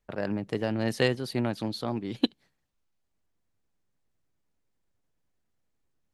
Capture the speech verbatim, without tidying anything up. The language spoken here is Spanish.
Realmente ya no es eso, sino es un zombie.